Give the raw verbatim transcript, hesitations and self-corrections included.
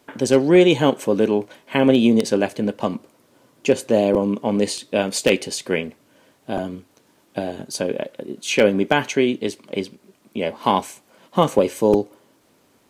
there's a really helpful little how many units are left in the pump just there on, on this um, status screen. Um, uh, so it's showing me battery is, is you know, half halfway full,